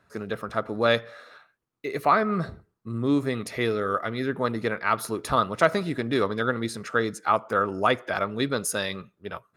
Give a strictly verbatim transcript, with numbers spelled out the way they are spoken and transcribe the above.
in a different type of way. If I'm moving Taylor, I'm either going to get an absolute ton, which I think you can do. I mean, there are going to be some trades out there like that. And we've been saying, you know,